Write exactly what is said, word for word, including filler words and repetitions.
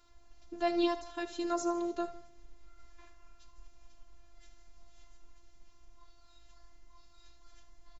Да нет, Афина зануда.